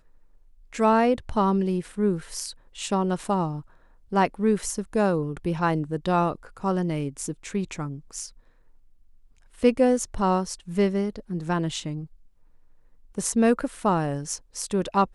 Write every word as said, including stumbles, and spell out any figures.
Dried palm-leaf roofs shone afar, like roofs of gold behind the dark colonnades of tree trunks. Figures passed vivid and vanishing. The smoke of fires stood up